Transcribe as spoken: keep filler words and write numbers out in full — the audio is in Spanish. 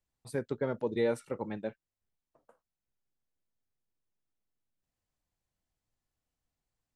No sé, ¿tú qué me podrías recomendar?